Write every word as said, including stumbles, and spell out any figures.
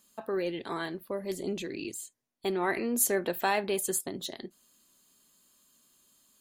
operated on for his injuries, and Martin served a five-day suspension.